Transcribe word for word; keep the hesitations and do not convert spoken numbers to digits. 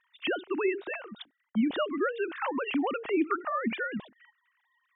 just the way it sounds. You tell Progressive how much you want to pay for car insurance.